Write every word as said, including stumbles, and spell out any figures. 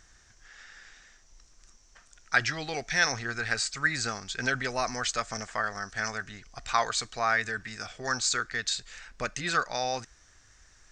I drew a little panel here that has three zones, and there'd be a lot more stuff on a fire alarm panel. There'd be a power supply, there'd be the horn circuits, but these are all